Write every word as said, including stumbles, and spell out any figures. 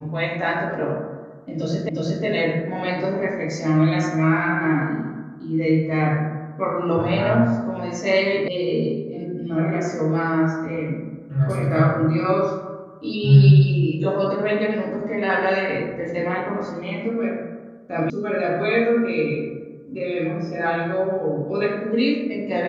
puede tanto, pero entonces, entonces tener momentos de reflexión en la semana y, y dedicar, por lo menos, como dice él, eh, en una relación más eh, conectada con Dios. Y los otros veinte minutos que él habla de, del tema del conocimiento, pues también súper de acuerdo que debemos hacer algo o descubrir en qué